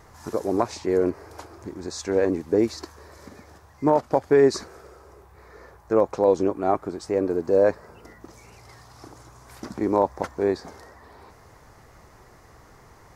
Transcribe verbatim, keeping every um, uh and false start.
I got one last year and it was a strange beast. More poppies. They're all closing up now because it's the end of the day. A few more poppies.